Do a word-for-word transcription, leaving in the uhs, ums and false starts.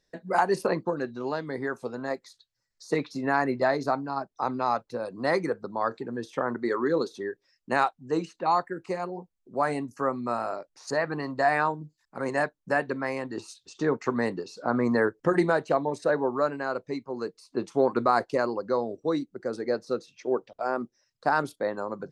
I just think we're in a dilemma here for the next sixty, ninety days. I'm not, I'm not uh, negative the market. I'm just trying to be a realist here. Now, these stocker cattle weighing from uh, seven and down, I mean, that, that demand is still tremendous. I mean, they're pretty much, I'm going to say we're running out of people that's, that's wanting to buy cattle to go on wheat because they got such a short time, time span on it. But